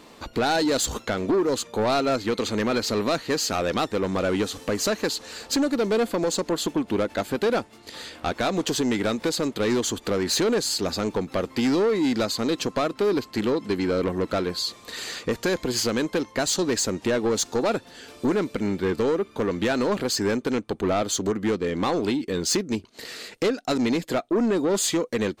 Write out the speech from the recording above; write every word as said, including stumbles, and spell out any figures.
Las playas, sus canguros, koalas y otros animales salvajes, además de los maravillosos paisajes, sino que también es famosa por su cultura cafetera. Acá muchos inmigrantes han traído sus tradiciones, las han compartido y las han hecho parte del estilo de vida de los locales. Este es precisamente el caso de Santiago Escobar, un emprendedor colombiano residente en el popular suburbio de Manly, en Sydney. Él administra un negocio en el